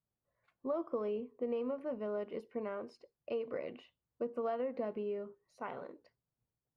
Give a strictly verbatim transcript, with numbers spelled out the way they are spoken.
Locally, the name of the village is pronounced "Abridge", with the letter W silent.